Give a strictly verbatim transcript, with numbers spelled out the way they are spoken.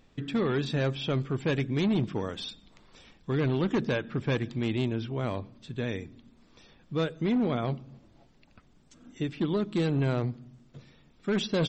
tours have some prophetic meaning for us. We're going to look at that prophetic meaning as well today. But meanwhile, if you look in um, First Thessalonians